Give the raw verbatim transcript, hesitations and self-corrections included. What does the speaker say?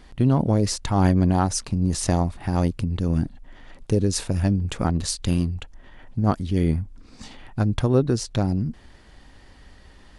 Do not waste time in asking yourself how he can do it. That is for him to understand, not you. Until it is done,